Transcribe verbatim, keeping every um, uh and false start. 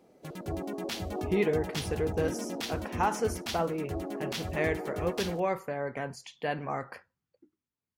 Peter considered this a casus belli and prepared for open warfare against Denmark.